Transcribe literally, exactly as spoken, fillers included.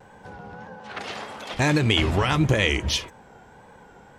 Enemy rampage.